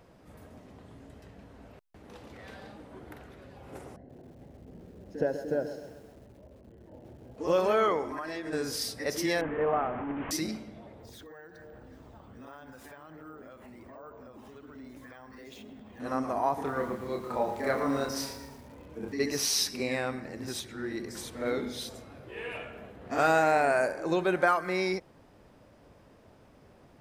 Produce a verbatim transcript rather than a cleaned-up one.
Test, test. Hello, hello. My name is Etienne de la C. Squared, and I'm the founder of the Art of Liberty Foundation. And I'm the author of a book called Government, the Biggest Scam in History Exposed. Uh, a little bit about me.